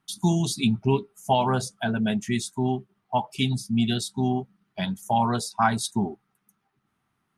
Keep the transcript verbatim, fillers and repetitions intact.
Schools include Forest Elementary School, Hawkins Middle School, and Forest High School.